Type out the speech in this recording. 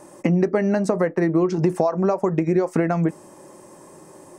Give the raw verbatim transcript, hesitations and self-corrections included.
independence of attributes, the formula for degree of freedom will